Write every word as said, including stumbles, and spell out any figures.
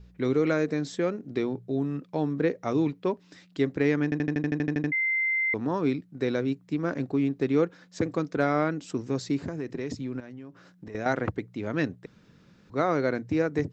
logró la detención de un hombre adulto quien previamente móvil de la víctima, en cuyo interior se encontraban sus dos hijas de tres y un año de edad respectivamente. El juzgado de garantía de